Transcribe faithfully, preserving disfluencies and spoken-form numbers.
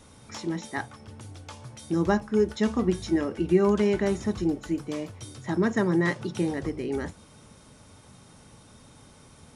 しました。ノバク・ジョコビッチの医療例外措置について、さまざまな意見が出ています。